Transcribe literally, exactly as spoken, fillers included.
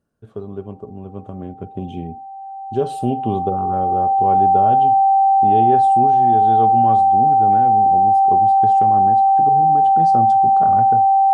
Fazer um levanta- um levantamento aqui de, de assuntos da, da, da atualidade. E aí é, surge, às vezes, algumas dúvidas, né? Alguns, alguns questionamentos que eu fico realmente pensando, tipo, caraca.